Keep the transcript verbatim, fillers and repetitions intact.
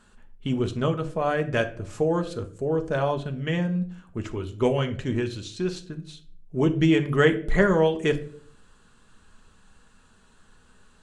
He was notified that the force of four thousand men, which was going to his assistance, would be in great peril if